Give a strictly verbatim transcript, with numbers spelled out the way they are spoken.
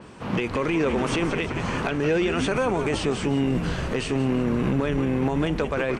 De corrido, como siempre, al mediodía nos cerramos, que eso es un, es un buen momento para el